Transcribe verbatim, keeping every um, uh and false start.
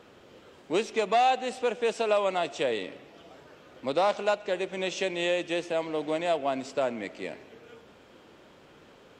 उसके बाद इस पर फैसला होना चाहिए। मुदाखलत का डेफिनेशन ये जैसे हम लोगों ने अफगानिस्तान में किया।